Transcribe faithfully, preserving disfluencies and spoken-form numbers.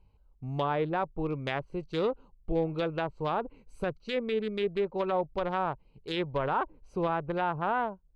मायलापुर मैस्स च पोंगल दा सोआद सच्चैं मेरी मेदें कोला उप्पर हा। एह् बड़ा सोआदला हा।